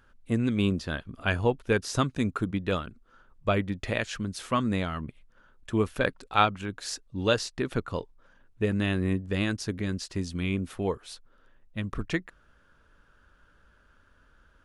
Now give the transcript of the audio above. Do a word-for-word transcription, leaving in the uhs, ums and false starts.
In the meantime, I hope that something could be done by detachments from the Army to effect objects less difficult than an advance against his main force, and particularly